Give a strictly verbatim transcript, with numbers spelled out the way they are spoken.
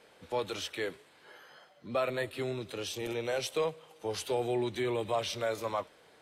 podrške, bar neke unutrašnje ili nešto, pošto ovo ludilo baš ne znam ako...